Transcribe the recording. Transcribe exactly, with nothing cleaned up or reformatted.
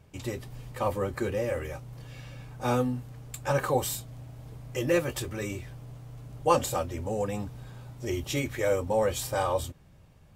He did cover a good area. Um, and of course, inevitably, one Sunday morning, the G P O Morris one thousand